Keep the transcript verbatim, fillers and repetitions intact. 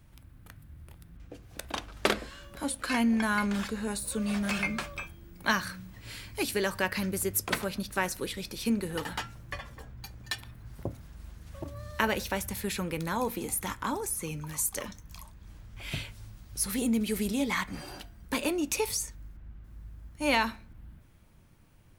Hast keinen Namen und gehörst zu niemandem. Ach, ich will auch gar keinen Besitz, bevor ich nicht weiß, wo ich richtig hingehöre. Aber ich weiß dafür schon genau, wie es da aussehen müsste. So wie in dem Juwelierladen. Bei Andy Tiffs. Ja.